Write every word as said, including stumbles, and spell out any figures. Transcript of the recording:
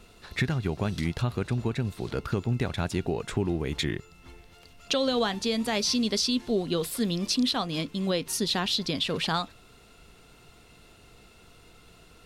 直到有关于他和中国政府的特工调查结果出炉为止。周六晚间，在悉尼的西部有四名青少年因为刺杀事件受伤。